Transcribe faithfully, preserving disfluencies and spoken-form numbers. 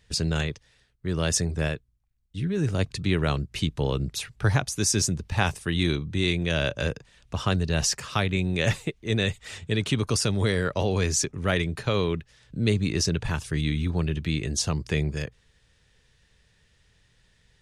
a night, realizing that you really like to be around people, and perhaps this isn't the path for you, being uh, uh, behind the desk, hiding uh, in a in a cubicle somewhere, always writing code, maybe isn't a path for you. You wanted to be in something that